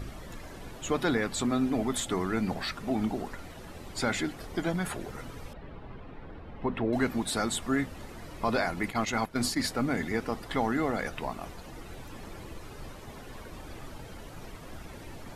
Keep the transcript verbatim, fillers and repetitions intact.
Så att det lät som en något större norsk bondgård. Särskilt det där med fåren. På tåget mot Salisbury hade Albie kanske haft en sista möjlighet att klargöra ett och annat.